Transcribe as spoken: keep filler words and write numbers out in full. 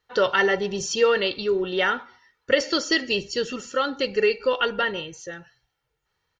Alla divisione Julia, prestò servizio sul fronte greco-albanese.